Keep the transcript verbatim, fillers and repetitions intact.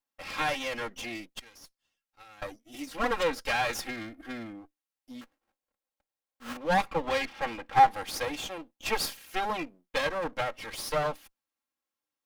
high energy, just uh, he's one of those guys who who you, you walk away from the conversation just feeling better about yourself